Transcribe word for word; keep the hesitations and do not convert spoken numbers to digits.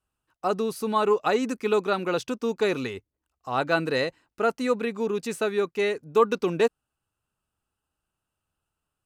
ಅದು ಸುಮಾರು ಐದ್ ಕಿಲೋಗ್ರಾಂಗಳಷ್ಟು ತೂಕ ಇರ್ಲಿ. ಆಗಾಂದ್ರೆ ಪ್ರತಿಯೊಬ್ರಿಗೂ ರುಚಿ ಸವಿಯೋಕೆ ದೊಡ್ಡ್ ತುಂಡೇ